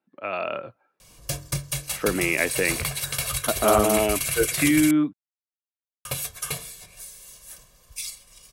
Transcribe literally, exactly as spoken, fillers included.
uh, for me, I think. Um, the two